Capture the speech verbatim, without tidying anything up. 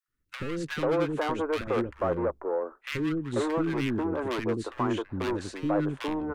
Though it sounded at first by the uproar, Hayward was soon and able to find a solution by the theme